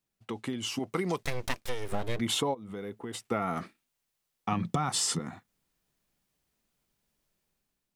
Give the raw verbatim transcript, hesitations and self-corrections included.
che il suo primo tentativo di risolvere questa impasse